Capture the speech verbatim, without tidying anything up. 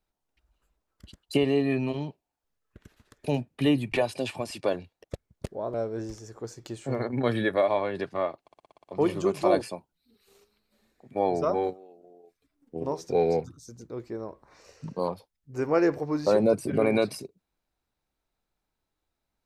Quel est le nom complet du personnage principal? Voilà, vas-y, c'est quoi ces questions? Euh, moi, je l'ai pas. En vrai, je l'ai pas. En plus, je veux pas te faire Honjoto. l'accent. C'est Wow, ça? wow, Non, wow, c'était. wow, c'était- c'était- Ok, non. wow. Dis-moi les Dans les propositions, peut-être notes, que je dans les vais. notes,